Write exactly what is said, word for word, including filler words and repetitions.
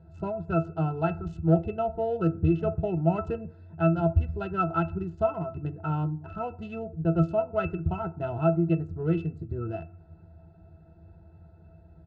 songs that uh, License Smoking Novel and Bishop Paul Martin and uh, people like that have actually sung. I mean, um, how do you, the, the songwriting part now, how do you get inspiration to do that?